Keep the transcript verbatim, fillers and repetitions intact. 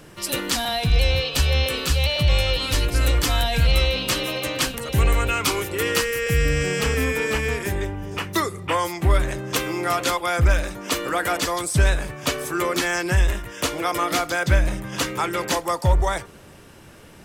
Took my yeah, yeah, yeah, you took my yeah, yeah. Sakuna manamu yeah. Bombwe, ngada webe, ragatonse, flow nene, ngamara bebe, aloko boy.